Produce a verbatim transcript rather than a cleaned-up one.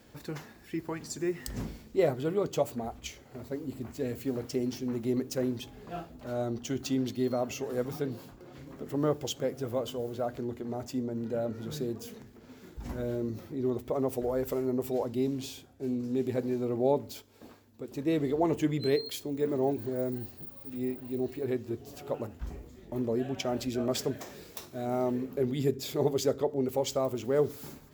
After three points today? Yeah, it was a really tough match. I think you could uh, feel the tension in the game at times. Um, two teams gave absolutely everything. But from our perspective, that's always I can look at my team and, um, as I said, um, you know, they've put an awful lot of effort in an awful lot of games and maybe hadn't the reward. But today we got one or two wee breaks, don't get me wrong. Um, you, you know, Peterhead had a couple of unbelievable chances and missed them. Um, and we had obviously a couple in the first half as well.